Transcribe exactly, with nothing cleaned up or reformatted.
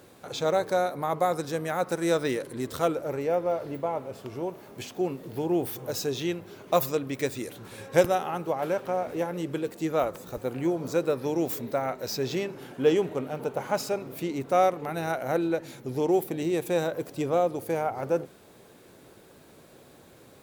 شراكة مع بعض الجامعات الرياضية لإدخال الرياضة لبعض السجون باش تكون ظروف السجين أفضل بكثير. هذا عنده علاقة يعني بالاكتظاظ، خاطر اليوم زاد الظروف متاع السجين لا يمكن أن تتحسن في إطار معناها هالظروف اللي هي فيها اكتظاظ وفيها عدد